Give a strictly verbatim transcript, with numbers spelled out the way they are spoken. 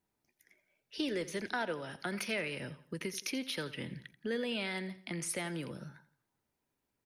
He lives in Ottawa, Ontario with his two children, Lilianne and Samuel.